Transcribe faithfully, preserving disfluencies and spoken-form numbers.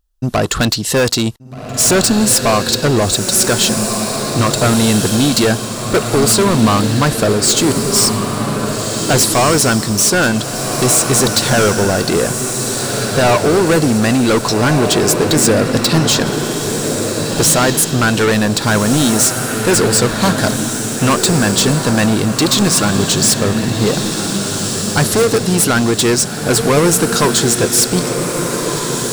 by twenty thirty certainly sparked a lot of discussion, not only in the media, but also among my fellow students. As far as I'm concerned, this is a terrible idea. There are already many local languages that deserve attention. Besides Mandarin and Taiwanese, there's also Hakka, not to mention the many indigenous languages spoken here. I feel that these languages, as well as the cultures that speak